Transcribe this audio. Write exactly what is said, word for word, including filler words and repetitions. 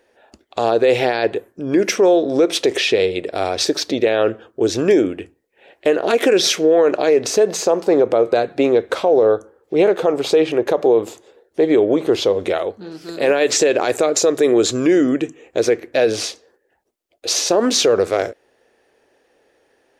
Uh, they had neutral lipstick shade, uh, sixty down, was nude. And I could have sworn I had said something about that being a color. We had a conversation a couple of, maybe a week or so ago. Mm-hmm. And I had said I thought something was nude as a, as some sort of a